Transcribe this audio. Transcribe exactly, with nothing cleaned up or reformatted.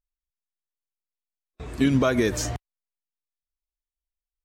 Une baguette.